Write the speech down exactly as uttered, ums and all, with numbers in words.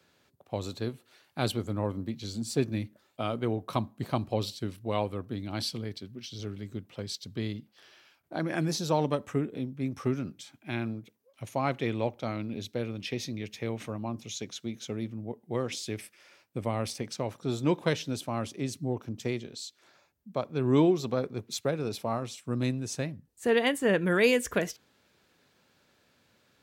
positive, as with the Northern Beaches in Sydney. Uh, they will come, become positive while they're being isolated, which is a really good place to be. I mean, and this is all about pru- being prudent. And a five-day lockdown is better than chasing your tail for a month or six weeks, or even w- worse if the virus takes off. Because there's no question this virus is more contagious. But the rules about the spread of this virus remain the same. So to answer Maria's question,